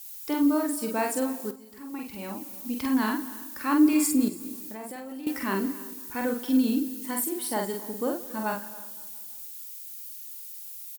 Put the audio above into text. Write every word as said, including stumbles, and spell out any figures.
September जिबाजौ गुजिथाम मायथाइयाव, बिथाङा खानदेशनि राजावली खान फारूकीनि सासे फिसाजोखौबो हाबा